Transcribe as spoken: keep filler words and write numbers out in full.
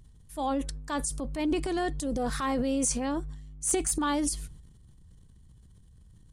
fault cuts perpendicular to the highways here, six miles